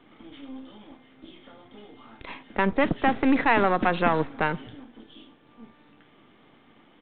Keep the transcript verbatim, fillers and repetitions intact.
Концерт Стаса Михайлова, пожалуйста.